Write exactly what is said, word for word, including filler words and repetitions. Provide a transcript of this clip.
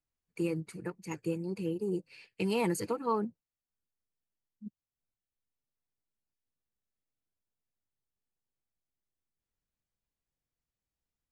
tiền, chủ động trả tiền như thế thì em nghĩ là nó sẽ tốt hơn.